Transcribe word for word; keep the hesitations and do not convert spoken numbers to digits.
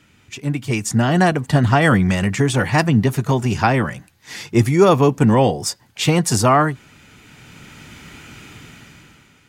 which indicates nine out of ten hiring managers are having difficulty hiring. If you have open roles, chances are